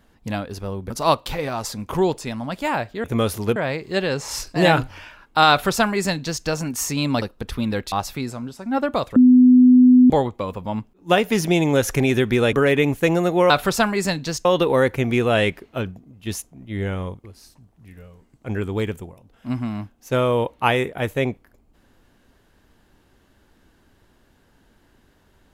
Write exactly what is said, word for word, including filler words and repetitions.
you know, Isabella would be, it's all chaos and cruelty. And I'm like, yeah, you're the most liberal. Right, it is. And, yeah. Uh, for some reason, it just doesn't seem like, like between their two philosophies, I'm just like, no, they're both right. Or with both of them. Life is meaningless can either be like a liberating thing in the world. Uh, for some reason, it just... Or it can be like a, just, you know, you know, under the weight of the world. Mm-hmm. So I, I think...